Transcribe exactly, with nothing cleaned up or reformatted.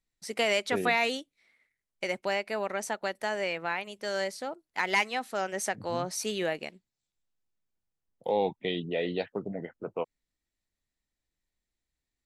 Así que de hecho fue Sí. ahí, eh, después de que borró esa cuenta de Vine y todo eso, al año fue donde Ujú. sacó See You Again. Ok, y ahí ya fue como que explotó.